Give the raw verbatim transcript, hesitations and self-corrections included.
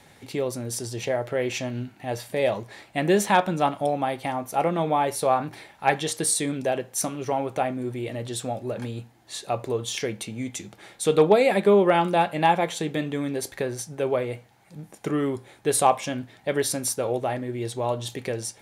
Teals and this is the share operation has failed, and this happens on all my accounts. I don't know why, so I'm I just assumed that it, something's wrong with iMovie and it just won't let me upload straight to YouTube. So the way I go around that, and I've actually been doing this because the way through this option ever since the old iMovie as well, just because